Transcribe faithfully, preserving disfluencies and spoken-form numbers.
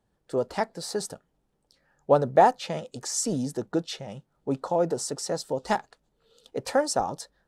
to attack the system. When the bad chain exceeds the good chain, we call it a successful attack. It turns out